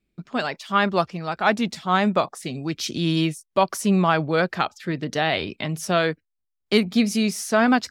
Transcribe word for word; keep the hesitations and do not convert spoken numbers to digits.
point, like time blocking, like I do time boxing, which is boxing my work up through the day. And so it gives you so much